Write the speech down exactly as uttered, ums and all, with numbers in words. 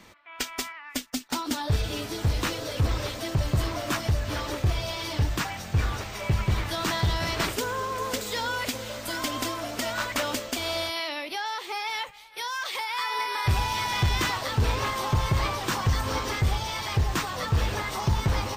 All my ladies do it really, only do it, do it with no fear. Don't matter if it's long, short, do it, do it with your hair, your hair, your hair. I whip my hair back and forth, I whip my hair back and forth, I whip my hair back and forth, I whip my hair back and forth.